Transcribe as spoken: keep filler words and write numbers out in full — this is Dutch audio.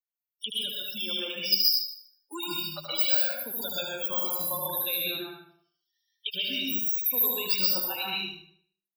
Ik heb het hier opeens. Oei, wat is er? Vroeg de huisvrouw van de gegeven. Ik weet niet, ik voel opeens heel veel pijn.